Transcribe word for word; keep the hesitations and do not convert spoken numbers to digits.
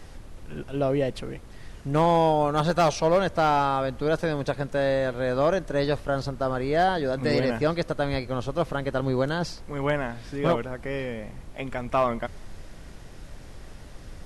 lo había hecho bien. No, no has estado solo en esta aventura, has tenido mucha gente alrededor, entre ellos Fran Santamaría, ayudante de dirección, que está también aquí con nosotros. Fran, ¿qué tal? Muy buenas. Muy buenas, sí, bueno, la verdad que encantado, encantado.